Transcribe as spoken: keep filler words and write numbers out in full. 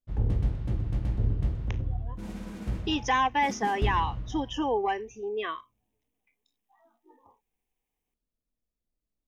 一朝被蛇咬，处处闻啼鸟。